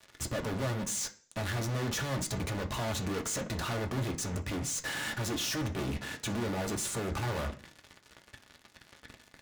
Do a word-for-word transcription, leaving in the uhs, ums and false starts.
but the once and has no chance to become a part of the accepted hieroglyphics of the piece, as it should be, to realize its full power.